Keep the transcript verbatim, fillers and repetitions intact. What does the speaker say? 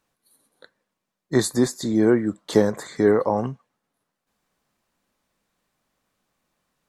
Is this the year you can't hear on?